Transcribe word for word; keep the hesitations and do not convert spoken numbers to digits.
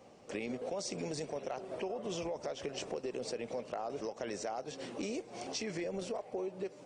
crime, conseguimos encontrar todos os locais que eles poderiam ser encontrados, localizados, e tivemos o apoio de